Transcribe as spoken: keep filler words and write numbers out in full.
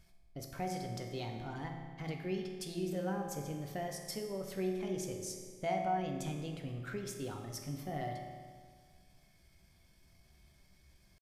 as President of the Empire, had agreed to use the lancet in the first two or three cases, thereby intending to increase the honours conferred.